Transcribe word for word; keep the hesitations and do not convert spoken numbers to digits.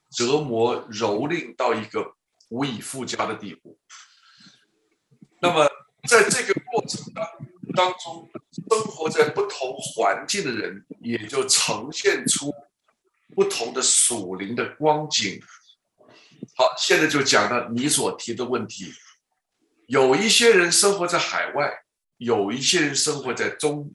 折磨蹂躏到一个无以复加的地步。那么在这个过程当中，生活在不同环境的人也就呈现出不同的属灵的光景。好，现在就讲到你所提的问题，有一些人生活在海外，有一些人生活在中